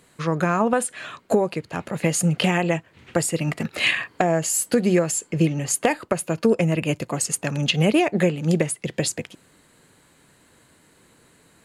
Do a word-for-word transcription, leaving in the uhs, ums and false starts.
lūžo galvas, kokį tą profesinį kelią pasirinkti. Studijos Vilnius Tech, pastatų energetikos sistemų inžinerija, galimybės ir perspektyvos.